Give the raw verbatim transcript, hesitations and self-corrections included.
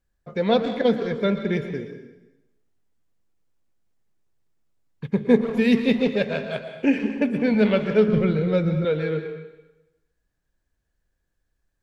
Matemáticas están tristes. Sí, tienen demasiados problemas dentro del libro.